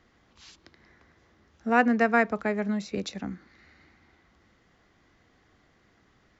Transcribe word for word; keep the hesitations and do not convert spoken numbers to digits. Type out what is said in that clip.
ладно давай пока вернусь вечером